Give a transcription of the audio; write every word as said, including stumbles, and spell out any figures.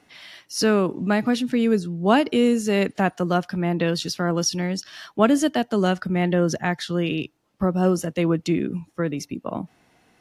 So my question for you is, what is it that the Love Commandos, just for our listeners, what is it that the Love Commandos actually propose that they would do for these people?